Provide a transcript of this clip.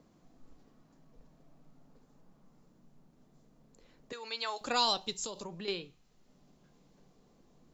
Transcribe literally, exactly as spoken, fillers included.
ты у меня украла пятьсот рублей